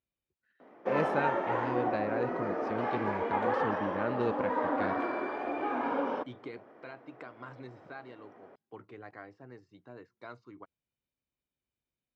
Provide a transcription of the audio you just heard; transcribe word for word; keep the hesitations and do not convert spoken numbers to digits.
Esa es la verdadera desconexión que nos estamos olvidando de practicar. Y qué práctica más necesaria, loco, porque la cabeza necesita descanso igual.